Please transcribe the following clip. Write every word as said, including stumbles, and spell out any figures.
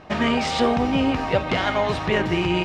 nei sogni pian piano sbiadì.